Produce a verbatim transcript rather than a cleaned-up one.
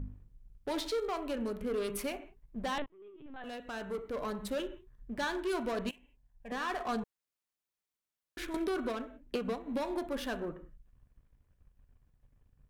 পশ্চিমবঙ্গের মধ্যে রয়েছে দার্জিলিং হিমালয় পার্বত্য অঞ্চল, গাঙ্গেয় বদ্বীপ, রাঢ় অঞ্চল, সুন্দরবন এবং বঙ্গোপসাগর।